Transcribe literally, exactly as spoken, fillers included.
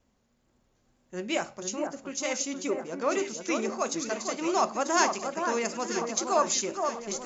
Сбер, почему ты включаешь YouTube? Я говорю, тут ты не хочешь, там, кстати, много квадратиков, которые я смотрю. Ты чего вообще?